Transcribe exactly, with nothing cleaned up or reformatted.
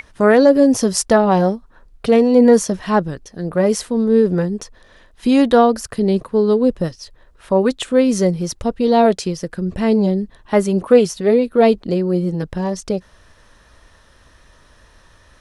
For elegance of style, cleanliness of habit, and graceful movement, few dogs can equal the Whippet, for which reason his popularity as a companion has increased very greatly within the past decade.